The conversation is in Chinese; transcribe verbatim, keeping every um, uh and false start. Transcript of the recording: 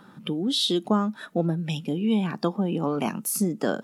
读时光，我们每个月啊都会有两次的